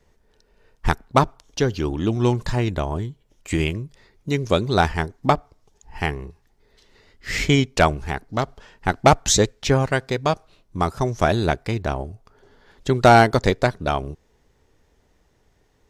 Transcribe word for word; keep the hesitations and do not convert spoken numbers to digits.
Hạt bắp cho dù luôn luôn thay đổi, chuyển, nhưng vẫn là hạt bắp, hằng. Khi trồng hạt bắp, hạt bắp sẽ cho ra cây bắp mà không phải là cây đậu. Chúng ta có thể tác động